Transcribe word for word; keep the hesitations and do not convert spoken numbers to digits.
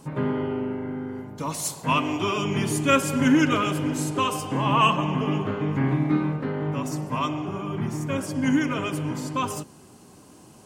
Das Wandeln ist des Müllers, das Wandeln. Das Wandeln ist des Müllers, das